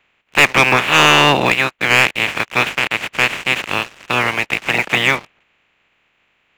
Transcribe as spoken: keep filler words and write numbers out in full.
Say, Plomo, how would you react if a close friend expressed his or her romantic feelings to you?